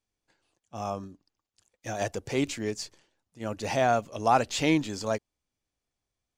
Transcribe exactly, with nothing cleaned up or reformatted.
um, at the Patriots, you know, to have a lot of changes like